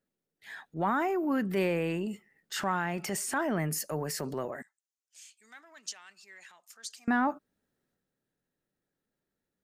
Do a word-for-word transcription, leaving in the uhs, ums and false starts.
Why would they try to silence a whistleblower? You remember when John Hear Help first came out?